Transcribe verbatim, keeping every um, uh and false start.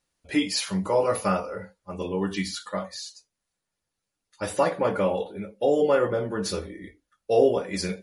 Peace from God our Father and the Lord Jesus Christ. I thank my God in all my remembrance of you, always in